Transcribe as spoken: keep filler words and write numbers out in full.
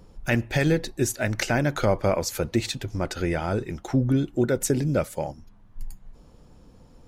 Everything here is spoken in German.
Ein Pellet ist ein kleiner Körper aus verdichtetem Material in Kugel- oder Zylinderform.